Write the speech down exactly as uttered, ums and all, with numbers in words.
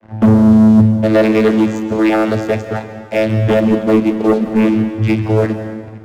And then it released three on the sixth track, and then you played the fourth G chord.